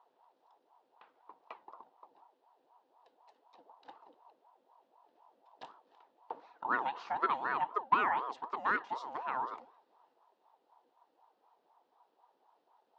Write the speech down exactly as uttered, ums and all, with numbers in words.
I'll make sure that I line up the bearings with the notches in the housing.